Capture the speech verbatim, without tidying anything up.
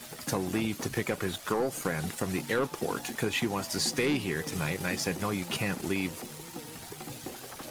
to leave to pick up his girlfriend from the airport because she wants to stay here tonight. And I said, no, you can't leave